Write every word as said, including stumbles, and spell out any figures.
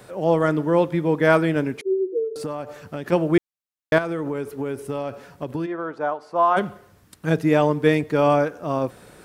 all around the world, people gathering under trees. Uh, a couple of weeks ago, gather with, with uh, believers outside at the Allen Bank uh, uh,